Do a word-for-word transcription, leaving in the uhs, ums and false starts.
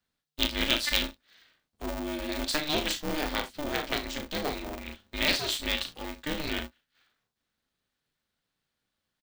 I lytter til. Og øh, jeg kan tage noget, vi skulle have haft på her klokken syv. Det var Morten Messerschmidt om gyldne